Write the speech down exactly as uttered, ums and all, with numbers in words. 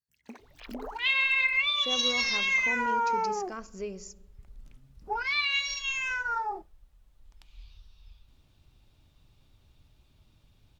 Several have called me to discuss this.